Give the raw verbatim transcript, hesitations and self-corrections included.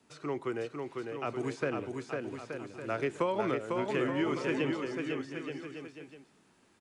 Ce que l'on connaît, que l'on connaît à Bruxelles, à Bruxelles, à Bruxelles. La réforme, la réforme qui a eu lieu au seizième siècle.